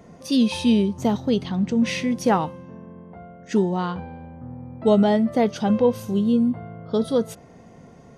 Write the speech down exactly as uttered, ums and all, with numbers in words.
继续在会堂中施教。主啊，我们在传播福音和做